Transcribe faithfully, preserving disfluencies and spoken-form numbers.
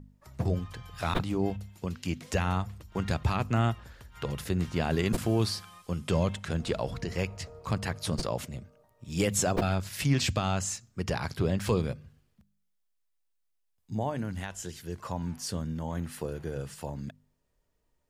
punkt radio und geht da unter Partner. Dort findet ihr alle Infos und dort könnt ihr auch direkt Kontakt zu uns aufnehmen. Jetzt aber viel Spaß mit der aktuellen Folge. Moin und herzlich willkommen zur neuen Folge vom